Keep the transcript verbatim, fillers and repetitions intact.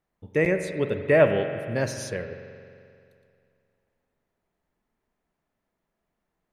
We'll dance with the devil if necessary.